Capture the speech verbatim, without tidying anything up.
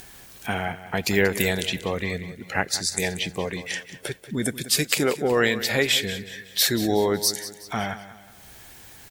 uh, idea of the energy body and the practice of the energy body, with a particular orientation towards uh,